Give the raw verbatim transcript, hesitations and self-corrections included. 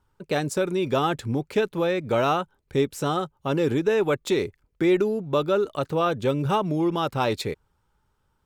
કેન્સરની ગાંઠ મુખ્યત્વય ગળા, ફેફસાં અને હૃદય વચ્ચે પેડુ બગલ અથવા જંઘામૂળમાં થાય છે.